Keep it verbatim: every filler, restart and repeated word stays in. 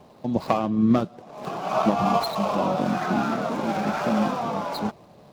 محمد اللهم صل على محمد.